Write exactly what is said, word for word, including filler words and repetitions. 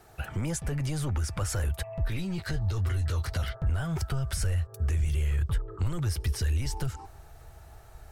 Место, где зубы спасают. Клиника «Добрый доктор». Нам в Туапсе доверяют. Много специалистов,